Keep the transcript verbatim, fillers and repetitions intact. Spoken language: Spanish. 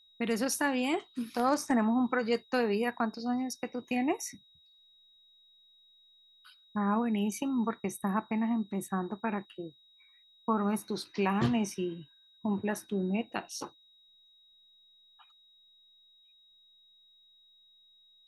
Pero eso está bien. Todos tenemos un proyecto de vida. ¿Cuántos años que tú tienes? Ah, buenísimo, porque estás apenas empezando para que formes tus planes y cumplas tus metas.